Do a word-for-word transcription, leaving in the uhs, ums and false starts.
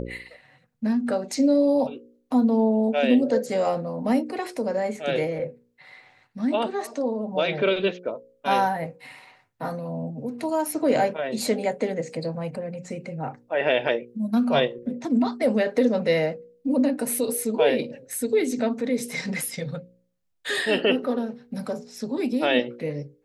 なんかうちの、あの、子はい。供たちは、あの、マインクラフトが大好きはい。で、マインクあ、ラフトマイクも、ラですか？はい。はい。あの、夫がすごいあい一はい。緒にやってるんですけど、マイクラについては。はいはいはい。もうなんか、はい。多分何年もやってるので、もうなんかす、すごはい。い、すごい時間プレイしてるんですよ。だから、なんかすごいゲーはい。ムって、